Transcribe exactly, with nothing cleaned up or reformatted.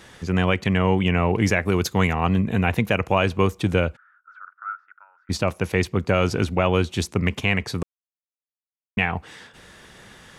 and they like to know, you know, exactly what's going on. And, and I think that applies both to the, the sort of privacy policy stuff that Facebook does, as well as just the mechanics of the now.